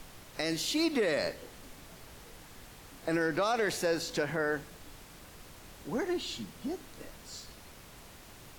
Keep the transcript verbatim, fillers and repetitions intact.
And she did. And her daughter says to her, where does she get this?